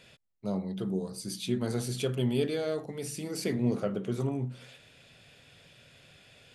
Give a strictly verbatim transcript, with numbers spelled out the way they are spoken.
Não, muito boa. Assisti, mas assisti a primeira e a- o comecinho da segunda, cara. Depois eu não.